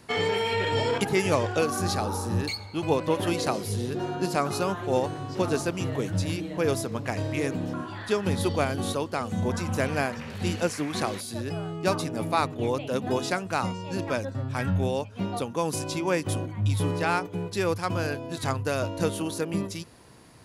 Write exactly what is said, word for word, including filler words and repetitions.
一天有二十四小时，如果多出一小时，日常生活或者生命轨迹会有什么改变？基隆美术馆首档国际展览第二十五小时，邀请了法国、德国、香港、日本、韩国，总共十七位主艺术家，借由他们日常的特殊生命经